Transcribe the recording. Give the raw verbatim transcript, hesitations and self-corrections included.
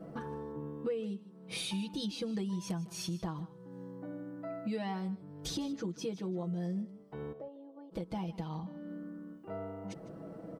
为徐弟兄的意向祈祷，愿天主借着我们卑微的代祷，